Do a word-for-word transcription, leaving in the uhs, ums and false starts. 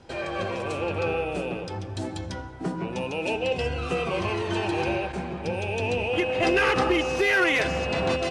You cannot be serious!